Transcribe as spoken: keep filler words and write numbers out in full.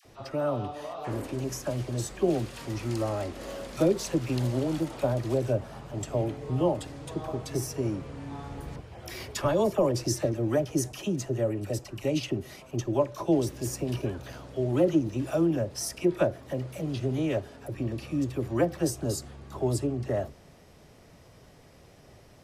drowned when the Phoenix sank in a storm in July. Boats had been warned of bad weather and told not to put to sea. Thai authorities say the wreck is key to their investigation into what caused the sinking. Already, the owner, skipper, and engineer have been accused of recklessness causing death.